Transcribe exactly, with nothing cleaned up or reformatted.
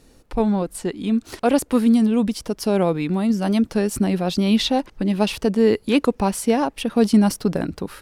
pomocy im oraz powinien lubić to, co robi. Moim zdaniem to jest najważniejsze, ponieważ wtedy jego pasja przechodzi na studentów.